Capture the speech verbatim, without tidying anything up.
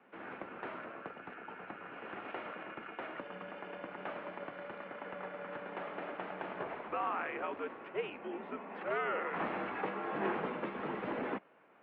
My, how the tables have turned!